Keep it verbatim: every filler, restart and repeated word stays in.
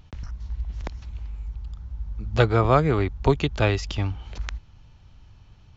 договаривай по китайски